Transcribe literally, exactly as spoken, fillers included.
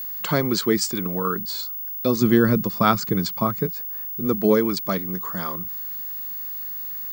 Time was wasted in words. Elzevir had the flask in his pocket, and the boy was biting the crown.